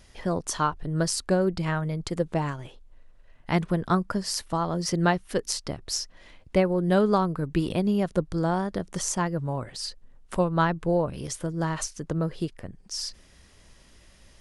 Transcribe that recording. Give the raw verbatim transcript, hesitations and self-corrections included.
hilltop and must go down into the valley. And when Uncas follows in my footsteps, there will no longer be any of the blood of the Sagamores, for my boy is the last of the Mohicans."